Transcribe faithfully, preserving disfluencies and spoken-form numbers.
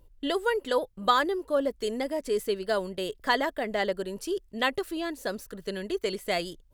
లువ్వణ్ట్లో బాణంకోల తిన్నగా చేసేవిగా ఉండే కళాఖండాల గురించి నటుఫియాన్ సంస్కృతి నుండి తెలిశాయి.